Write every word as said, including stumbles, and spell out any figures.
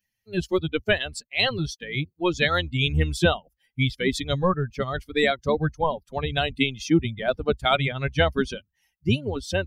witness for the defense and the state was Aaron Dean himself. He's facing a murder charge for the October twelfth, twenty nineteen shooting death of Atatiana Jefferson. Dean was sent